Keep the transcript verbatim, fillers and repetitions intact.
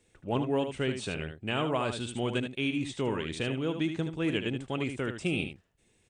One World Trade Center now rises more than eighty stories and will be completed in twenty thirteen.